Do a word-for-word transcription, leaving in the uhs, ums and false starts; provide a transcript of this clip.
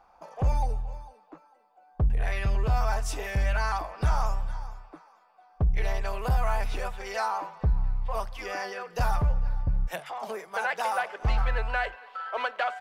Ooh, it ain't no love, I tear it out, no. It ain't no love right here for y'all. Fuck you and your dog. I'm with my dog. When I get like a thief in the night, I'm a dog.